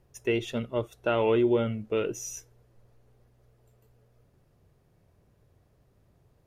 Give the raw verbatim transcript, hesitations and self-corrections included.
Station of Taoyuan Bus.